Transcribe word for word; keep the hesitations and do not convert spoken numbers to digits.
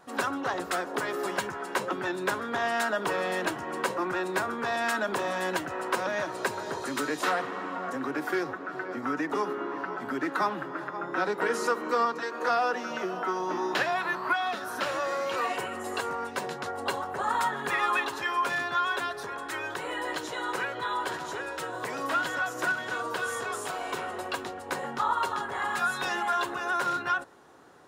I'm life, I pray for you. Amen, amen, amen. Amen, amen, amen. Oh yeah. You go to try, you go to feel, you go to go, you go to come. Now the grace of God, they carry you go. Let the grace of God be with you in all that you do. Be with you in all that you do. You are suffering of the all that will not.